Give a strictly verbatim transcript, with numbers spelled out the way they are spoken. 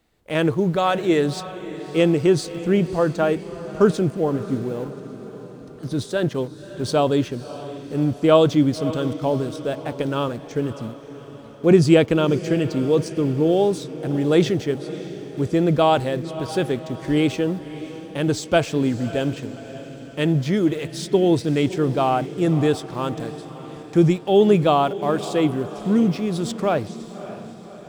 and who God is in his three-partite person form, if you will, is essential to salvation. In theology, we sometimes call this the economic trinity. What is the economic trinity? Well, it's the roles and relationships within the Godhead specific to creation and especially redemption. And Jude extols the nature of God in this context. To the only God, our Savior, through Jesus Christ,